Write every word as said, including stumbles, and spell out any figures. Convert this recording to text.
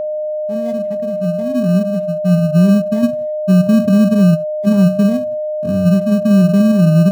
وانا بعمل حاجه بحبها مع ناس بحبها. يعني انا مثلا لما كنت بنزل الجامعه كده واحنا مثلا نتجمع